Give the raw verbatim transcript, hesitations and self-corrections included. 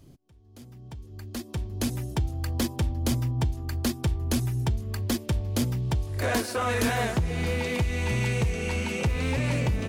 Que soy de ti.